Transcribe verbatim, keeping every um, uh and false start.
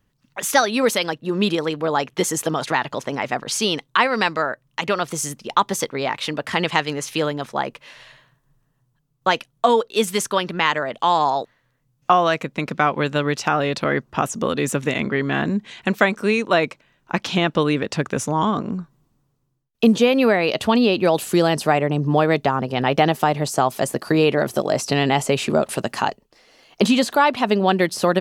Stella, you were saying, like, you immediately were like, this is the most radical thing I've ever seen. I remember, I don't know if this is the opposite reaction, but kind of having this feeling of like, like, oh, is this going to matter at all? All I could think about were the retaliatory possibilities of the angry men. And frankly, like, I can't believe it took this long. In January, a twenty-eight-year-old freelance writer named Moira Donegan identified herself as the creator of the list in an essay she wrote for The Cut. And she described having wondered sort of